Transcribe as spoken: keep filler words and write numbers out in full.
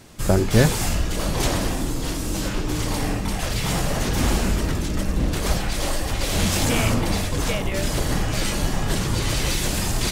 Danke.